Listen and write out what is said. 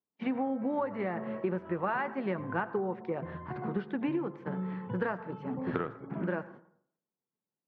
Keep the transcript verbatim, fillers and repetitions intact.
чревоугодия и воспевателем готовки. Откуда что берется? Здравствуйте. Здравствуйте. Здравствуйте.